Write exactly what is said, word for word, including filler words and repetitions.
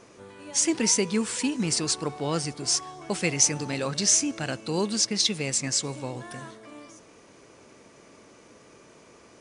Sempre seguiu firme em seus propósitos, oferecendo o melhor de si para todos que estivessem à sua volta.